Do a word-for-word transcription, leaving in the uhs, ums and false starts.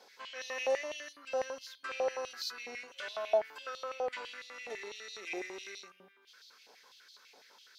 endless mercy offering.